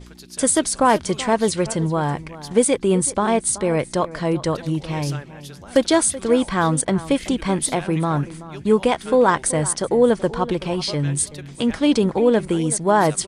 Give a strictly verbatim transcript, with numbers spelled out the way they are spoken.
To subscribe to Trevor's written work, visit the inspired spirit dot co dot U K. For just three pounds fifty every month, you'll get full access to all of the publications, including all of these words